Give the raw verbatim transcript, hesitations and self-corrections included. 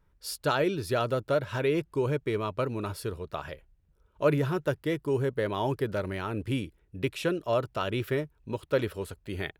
Style زیادہ تر ہر ایک کوہ پیما پر منحصر ہوتا ہے، اور یہاں تک کہ کوہ پیماؤں کے درمیان بھی ڈکشن اور تعریفیں مختلف ہو سکتی ہیں۔